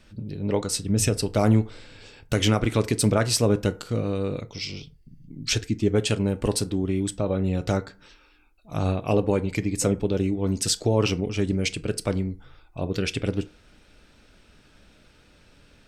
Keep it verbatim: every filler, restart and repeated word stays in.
jeden rok a sedem mesiacov Táňu. Takže napríklad, keď som v Bratislave, tak akože všetky tie večerné procedúry, uspávanie a tak, a, alebo aj niekedy, keď sa mi podarí uvoľniť sa skôr, že, že ideme ešte pred spaním, alebo teda ešte pred